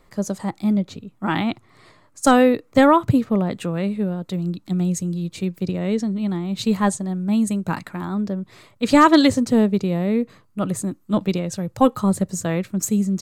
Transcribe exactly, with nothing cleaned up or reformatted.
because of her energy, right? So there are people like Joy who are doing amazing YouTube videos, and you know, she has an amazing background. And if you haven't listened to her video, not listen, not video, sorry, podcast episode from season